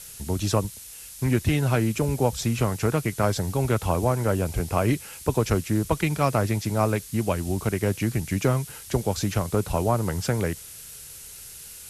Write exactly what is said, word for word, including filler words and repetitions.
報資訊，五月天係中國市場取得極大成功嘅台灣藝人團體，不過隨住北京加大政治壓力以維護佢哋嘅主權主張，中國市場對台灣嘅明星嚟